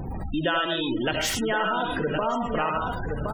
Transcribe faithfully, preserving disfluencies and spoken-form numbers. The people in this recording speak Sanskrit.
इदानीं लक्ष्म्याः कृपां प्राप्य